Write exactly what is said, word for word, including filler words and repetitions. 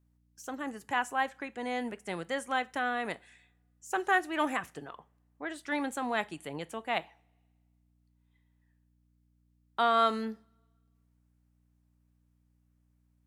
sometimes it's past lives creeping in, mixed in with this lifetime. And sometimes we don't have to know. We're just dreaming some wacky thing. It's okay. Um,